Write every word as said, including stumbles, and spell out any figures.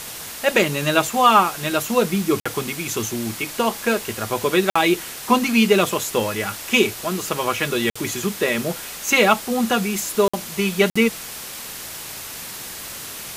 Ebbene, nella sua, nella sua video che ha condiviso su TikTok, che tra poco vedrai, condivide la sua storia, che quando stava facendo gli acquisti su Temu si è appunto visto degli addetti